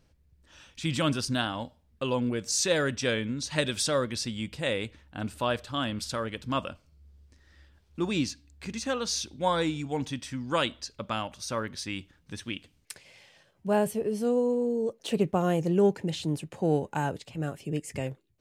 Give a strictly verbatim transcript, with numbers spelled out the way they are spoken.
She joins us now, along with Sarah Jones, head of Surrogacy U K and five-time surrogate mother. Louise, could you tell us why you wanted to write about surrogacy this week? Well, so it was all triggered by the Law Commission's report, uh, which came out a few weeks ago.